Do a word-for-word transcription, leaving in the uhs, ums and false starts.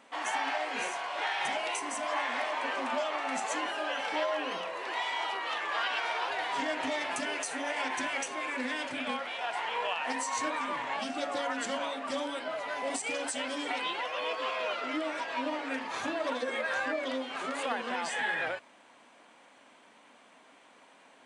Dax was out ahead, but the runner was too far forward. Can't blame Dax for that. Dax made it happen, but it's tricky. You get that adrenaline going, those goats are moving. What, what an incredible, incredible, incredible race there.